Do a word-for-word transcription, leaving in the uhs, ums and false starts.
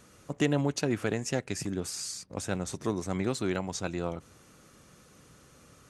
No tiene mucha diferencia que si los, o sea, nosotros los amigos hubiéramos salido a